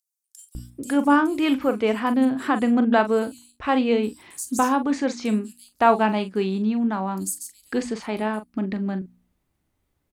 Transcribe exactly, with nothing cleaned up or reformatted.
गोबां डिलफोर देरहानो हादोंमोनब्लाबो फारियै बा बोसोरसिम दावगानाय गैयैनि उनाव आं गोसो सायराब मोनदोंमोन।